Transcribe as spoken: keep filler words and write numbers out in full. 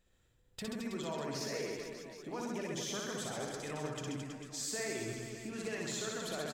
Timothy was already saved. He wasn't getting circumcised in order to be saved. He was getting circumcised